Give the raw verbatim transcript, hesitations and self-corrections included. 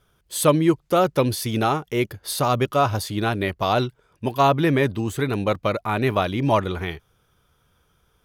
سمیکتا تمسینا ایک سابقہ حسینہ نیپال، مقابلے میں دوسرے نمبر پر آنے والی ماڈل ہیں.